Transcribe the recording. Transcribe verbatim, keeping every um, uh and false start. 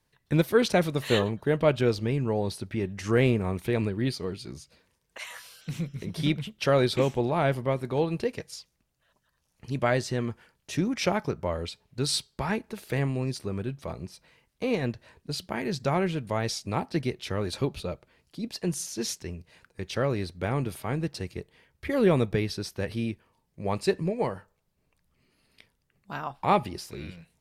In the first half of the film, Grandpa Joe's main role is to be a drain on family resources and keep Charlie's hope alive about the golden tickets. He buys him two chocolate bars despite the family's limited funds, and despite his daughter's advice not to get Charlie's hopes up, keeps insisting that Charlie is bound to find the ticket purely on the basis that he wants it more. Wow. Obviously, mm.